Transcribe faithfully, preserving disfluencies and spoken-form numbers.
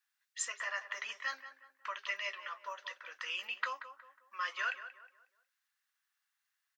Se caracterizan por tener un aporte proteínico mayor